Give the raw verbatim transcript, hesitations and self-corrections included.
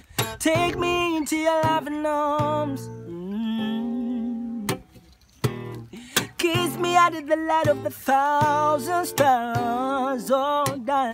Take me into your loving arms. Mm. Kiss me under the light of a thousand stars. Oh, darling.